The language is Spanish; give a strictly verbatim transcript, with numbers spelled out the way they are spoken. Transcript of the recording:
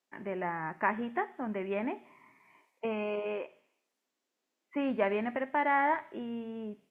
de la cajita donde viene. Eh, sí, ya viene preparada y